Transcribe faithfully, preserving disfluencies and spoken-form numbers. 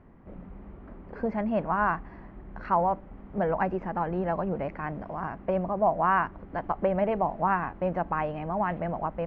คือฉันเห็นว่าเขาว่าเหมือนลง ไอ จี Story แล้วก็อยู่ด้วยกันแต่ว่าเปรมก็บอกว่าแต่เปรมไม่ได้บอกว่าเปรมจะไปไงเมื่อวานเปรมบอกว่าเปรม